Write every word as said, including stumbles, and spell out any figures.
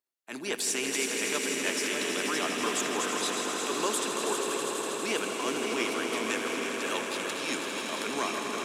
And we have same-day pickup and next-day delivery on most orders. But most importantly, we have an unwavering commitment to help keep you up and running.